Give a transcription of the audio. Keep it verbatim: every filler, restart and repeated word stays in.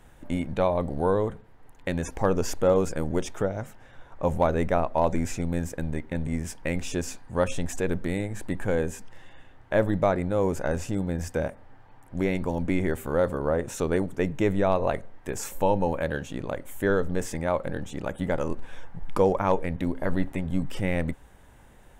eat dog world, and it's part of the spells and witchcraft of why they got all these humans in the in these anxious, rushing state of beings, because everybody knows as humans that we ain't gonna be here forever, right? So they they give y'all like this FOMO energy, like fear of missing out energy, like you gotta go out and do everything you can.